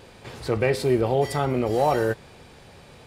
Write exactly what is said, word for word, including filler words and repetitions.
So basically the whole time in the water,